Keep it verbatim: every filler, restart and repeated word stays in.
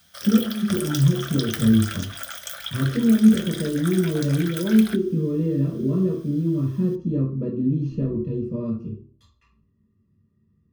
Kila mtu ana haki ya utaifa. Hakuna mtu atakayenyimwa uraia wake kiholela wala kunyimwa haki ya kubadilisha utaifa wake.